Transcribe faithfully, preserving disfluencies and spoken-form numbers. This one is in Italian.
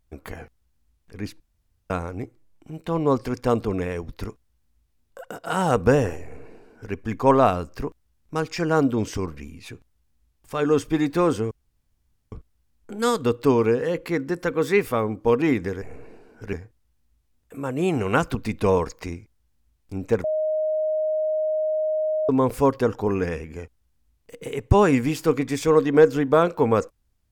anche, rispose in tono altrettanto neutro. Ah, beh, replicò l'altro, malcelando un sorriso. Fai lo spiritoso? No, dottore, è che detta così fa un po' ridere. Re. Manin non ha tutti i torti. Intervenne manforte al collega. E poi, visto che ci sono di mezzo i bancomat,